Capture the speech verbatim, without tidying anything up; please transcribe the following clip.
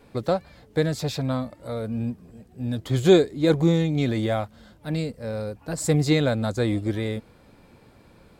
그러다 penetration 투즈 열군이래야 아니 다 셈제라 나자 유그레